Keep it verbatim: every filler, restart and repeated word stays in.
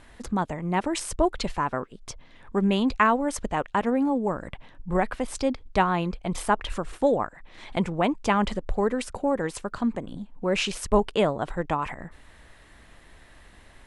mother never spoke to Favourite, remained hours without uttering a word, breakfasted, dined, and supped for four, and went down to the porter's quarters for company, where she spoke ill of her daughter.